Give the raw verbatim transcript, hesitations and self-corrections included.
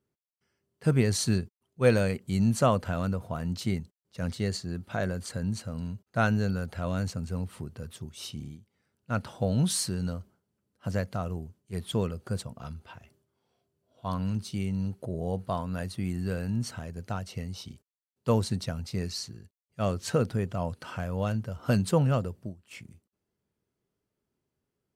特别是为了营造台湾的环境，蒋介石派了陈诚担任了台湾省政府的主席。那同时呢，他在大陆也做了各种安排，黄金、国宝乃至于人才的大迁徙，都是蒋介石要撤退到台湾的很重要的布局。